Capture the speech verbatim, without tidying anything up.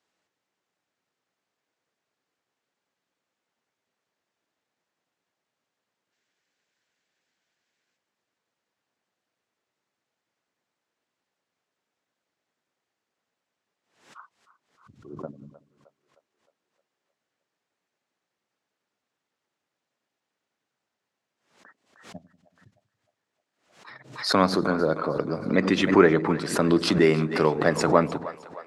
Sono assolutamente d'accordo. Mettici pure che appunto standoci dentro, pensa quanto